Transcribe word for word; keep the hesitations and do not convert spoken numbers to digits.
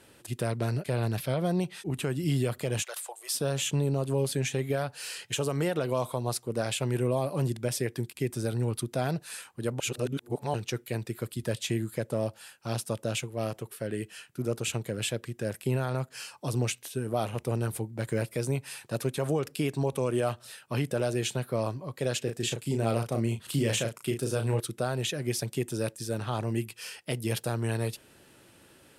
hitelben kellene felvenni, úgyhogy így a kereslet fog visszaesni nagy valószínűséggel, és az a mérleg alkalmazkodás, amiről annyit beszéltünk kétezer-nyolc után, hogy a nagyon csökkentik a kitettségüket a háztartások, vállalatok felé, tudatosan kevesebb hitelt kínálnak, az most várhatóan nem fog bekövetkezni. Tehát, hogyha volt két motorja a hitelezésnek, a, a kereslet és a kínálat, ami kiesett kétezer-nyolc után, és egészen kétezer-tizenháromig egyértelműen egy